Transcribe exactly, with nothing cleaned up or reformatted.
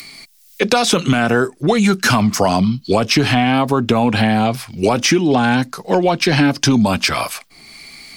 It doesn't matter where you come from, what you have or don't have, what you lack or what you have too much of.